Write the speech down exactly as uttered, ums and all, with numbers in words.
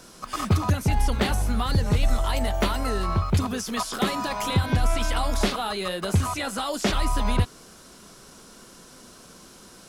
Du kannst jetzt zum ersten Mal im Leben eine angeln. Du willst mir schreiend erklären, dass ich auch schreie. Das ist ja sau scheiße wieder.